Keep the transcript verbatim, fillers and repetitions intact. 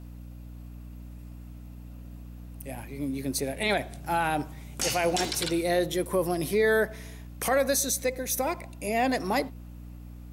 Yeah, you can, you can see that. Anyway, um, if I went to the edge equivalent here, part of this is thicker stock, and it might